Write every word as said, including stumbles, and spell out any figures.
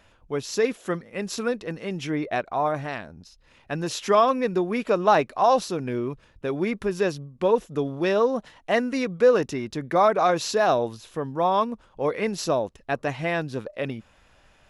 were safe from insolent and injury at our hands. And the strong and the weak alike also knew that we possess both the will and the ability to guard ourselves from wrong or insult at the hands of any.